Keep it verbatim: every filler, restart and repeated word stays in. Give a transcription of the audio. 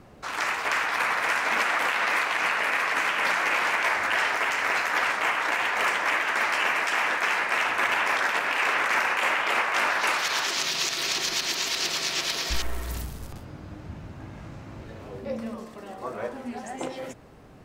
Molt bé.